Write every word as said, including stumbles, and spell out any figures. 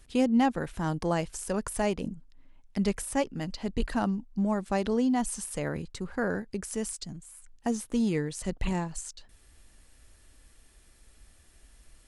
He had never found life so exciting, and excitement had become more vitally necessary to her existence as the years had passed.